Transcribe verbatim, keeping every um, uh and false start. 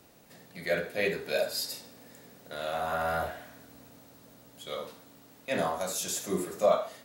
You got to pay the best. Uh, so, you know, that's just food for thought.